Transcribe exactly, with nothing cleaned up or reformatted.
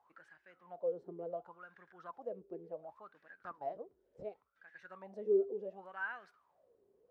que s'ha fet una cosa semblant al que volem proposar, podem penjar una foto, per exemple. Sí. Que això també ens ajuda, us ajudarà als